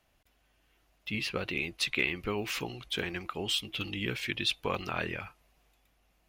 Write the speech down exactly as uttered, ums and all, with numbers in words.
Dies war die einzige Einberufung zu einem großen Turnier für die Sbornaja.